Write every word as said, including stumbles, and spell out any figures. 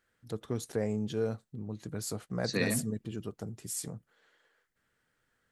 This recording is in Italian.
Doctor Strange, Multiverse of Madness, Sì. mi è piaciuto tantissimo.